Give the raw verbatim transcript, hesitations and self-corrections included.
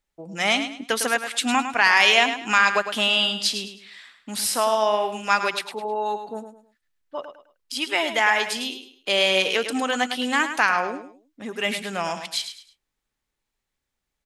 né? Então você vai curtir uma praia, uma água quente, um sol, uma água de coco. Pô, de verdade, é, eu tô morando aqui em Natal, no Rio Grande do Norte.